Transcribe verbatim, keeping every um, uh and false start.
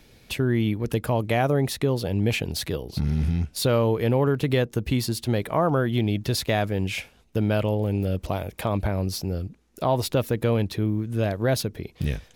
rudimentary, what they call gathering skills and mission skills. Mm-hmm. So in order to get the pieces to make armor, you need to scavenge the metal and the plant compounds and the all the stuff that go into that recipe. Yeah.